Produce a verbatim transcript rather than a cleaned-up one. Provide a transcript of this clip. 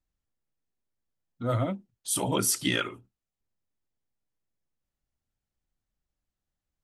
Aham. Sou rosqueiro.